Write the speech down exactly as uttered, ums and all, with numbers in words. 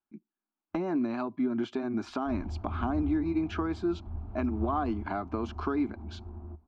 And they help you understand the science behind your eating choices and why you have those cravings.